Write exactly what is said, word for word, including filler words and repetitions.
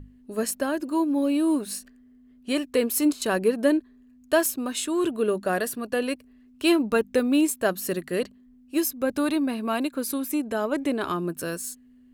وۄستاد گوٚو مویوٗس ییٚلہ تٔمۍ سٕنٛدۍ شٲگردن تس مشہوٗر گلوکارس متعلق کٮ۪نٛہہ بدتمیز تبصرٕ کٔرۍ یس بطور مہمان خصوصی دعوت دنہٕ آمٕژ ٲس۔